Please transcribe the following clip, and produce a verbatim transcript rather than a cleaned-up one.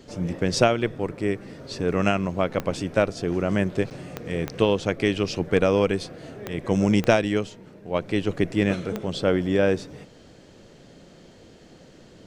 Es indispensable porque Cedronar nos va a capacitar seguramente eh, todos aquellos operadores eh, comunitarios o aquellos que tienen responsabilidades